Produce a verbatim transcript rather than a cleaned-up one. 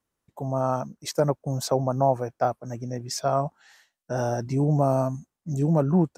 com uma, está a começar uma nova etapa na Guiné-Bissau, uh, de, uma, de uma luta